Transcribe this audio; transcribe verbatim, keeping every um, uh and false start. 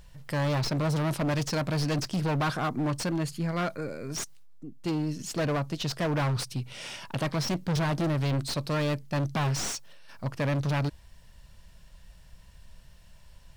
Já jsem byla zrovna v Americe na prezidentských volbách a moc jsem nestíhala ty, sledovat ty české události. A tak vlastně pořádně nevím, co to je ten pes, o kterém pořád